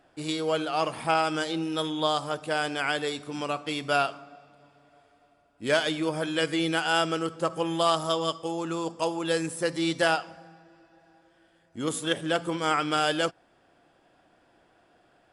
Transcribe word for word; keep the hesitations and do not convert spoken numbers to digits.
والأرحام إن الله كان عليكم رقيبا. يا أيها الذين آمنوا اتقوا الله وقولوا قولا سديدا يصلح لكم أعمالكم